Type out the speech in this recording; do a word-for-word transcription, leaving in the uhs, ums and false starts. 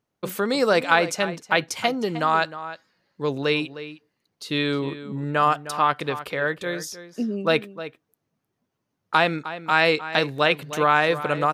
for me, like I tend I tend to not relate to not talkative characters. Mm-hmm. Like like I'm I I like Drive, but I'm not